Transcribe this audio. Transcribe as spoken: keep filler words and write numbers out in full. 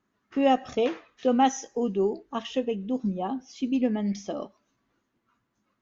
Peu après, Thomas Odo, archevêque d'Ourmiah, subit le même sort.